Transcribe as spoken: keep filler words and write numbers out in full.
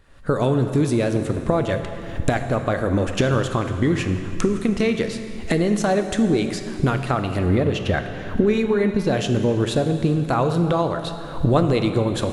Her own enthusiasm for the project, backed up by her most generous contribution, proved contagious, and inside of two weeks, not counting Henrietta's check, we were in possession of over seventeen thousand dollars, one lady going so